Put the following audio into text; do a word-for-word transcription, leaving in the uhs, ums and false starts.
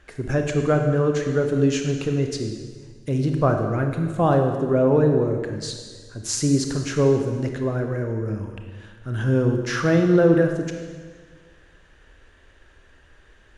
The Petrograd Military Revolutionary Committee, aided by the rank and file of the railway workers, had seized control of the Nikolai Railroad and hurled trainload after train